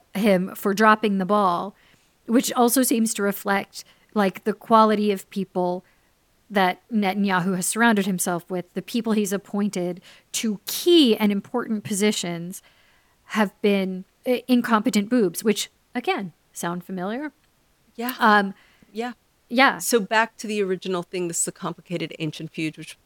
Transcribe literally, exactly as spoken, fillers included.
him for dropping the ball, which also seems to reflect like the quality of people that Netanyahu has surrounded himself with. The people he's appointed to key and important positions have been incompetent boobs, which, again, sound familiar? Yeah. Um, yeah. Yeah. So back to the original thing, this is a complicated ancient feud, which